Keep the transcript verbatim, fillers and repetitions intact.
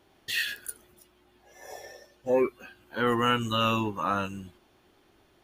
Everyone loves and